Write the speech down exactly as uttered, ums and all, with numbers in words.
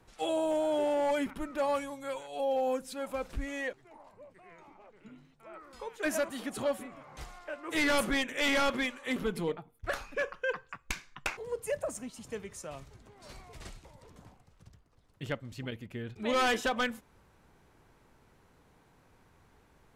Oh, ich bin down, Junge. Oh, zwölf H P. Es hat dich getroffen. Ich hab ihn, ich hab ihn. Ich bin tot. Provoziert das richtig, der Wichser. Ich hab einen Teammate gekillt. Bruder, ich hab mein...